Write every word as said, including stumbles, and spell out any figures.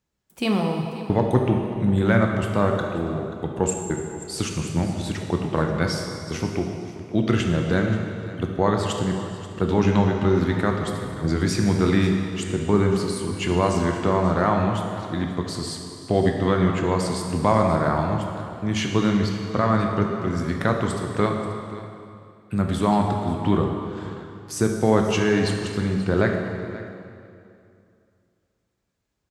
Тимо. Това, което Милена поставя като въпрос е същностно за всичко, което прави днес, защото утрешния ден, предполага се, ще ни предложи нови предизвикателства. Независимо дали ще бъдем с очила за виртуална реалност или пък с по-обикновени очила с добавена реалност, ние ще бъдем изправени пред предизвикателствата на визуалната култура. Все повече изкуствен интелект